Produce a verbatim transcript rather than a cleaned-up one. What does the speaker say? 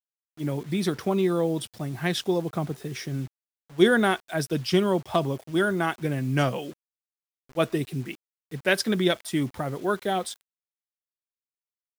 You know, these are twenty year olds playing high school level competition. We're not, as the general public, we're not going to know what they can be. If that's going to be up to private workouts,